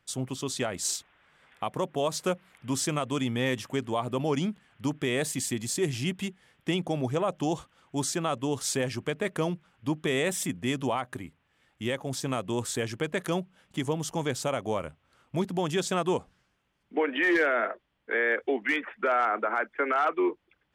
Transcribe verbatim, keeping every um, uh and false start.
Assuntos Sociais. A proposta do senador e médico Eduardo Amorim, do P S C de Sergipe, tem como relator o senador Sérgio Petecão, do P S D do Acre. E é com o senador Sérgio Petecão que vamos conversar agora. Muito bom dia, senador. Bom dia, é, ouvintes da, da Rádio Senado.